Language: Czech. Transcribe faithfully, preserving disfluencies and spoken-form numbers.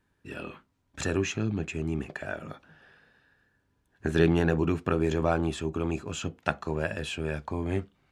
Jel. Přerušil mlčení Mikael. Zřejmě nebudu v prověřování soukromých osob takové eso jako vy,